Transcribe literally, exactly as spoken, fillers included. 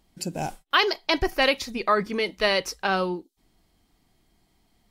to that. I'm empathetic to the argument that uh,